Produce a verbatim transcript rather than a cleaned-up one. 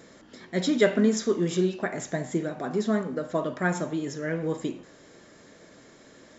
Actually Japanese food usually quite expensive ah but this one the for the price of it is very worth it